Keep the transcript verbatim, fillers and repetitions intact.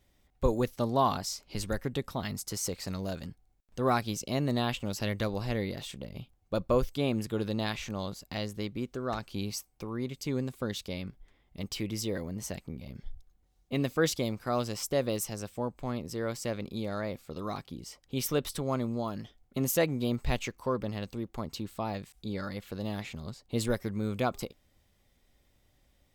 But with the loss, his record declines to six and eleven. The Rockies and the Nationals had a doubleheader yesterday, but both games go to the Nationals as they beat the Rockies three to two in the first game and two to zero in the second game. In the first game, Carlos Estevez has a four point oh seven E R A for the Rockies. He slips to one and one. In the second game, Patrick Corbin had a three point two five E R A for the Nationals. His record moved up to